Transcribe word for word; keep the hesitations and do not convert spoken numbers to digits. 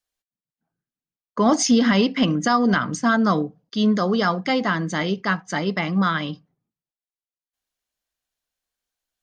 嗰次喺坪洲南山路見到有雞蛋仔格仔餅賣